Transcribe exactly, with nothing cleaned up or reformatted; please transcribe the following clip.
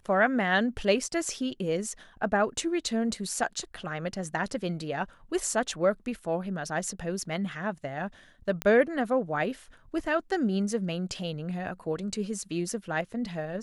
For a man, placed as he is, about to return to such a climate as that of India, with such work before him as I suppose men have there, the burden of a wife, without the means of maintaining her according to his views of life and hers,